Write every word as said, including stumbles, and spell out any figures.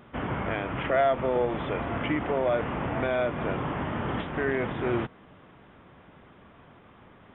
and travels and people I've met and experiences.